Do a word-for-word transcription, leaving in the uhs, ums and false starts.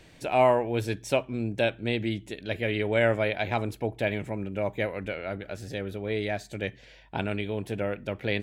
Or was it something that maybe, like, are you aware of? I, I haven't spoke to anyone from Dundalk yet. Or as I say, I was away yesterday and only going to their, their plane